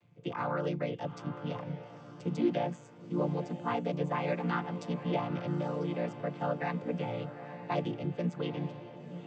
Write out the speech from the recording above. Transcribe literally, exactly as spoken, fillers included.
the hourly rate of T P M. To do this, you will multiply the desired amount of T P M in milliliters per kilogram per day by the infant's weight in